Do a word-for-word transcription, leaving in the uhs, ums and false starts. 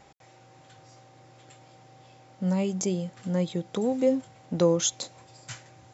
найди на ютубе дождь